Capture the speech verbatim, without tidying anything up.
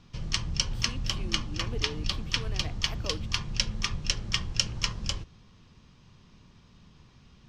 keeps you limited. It keeps you in an echo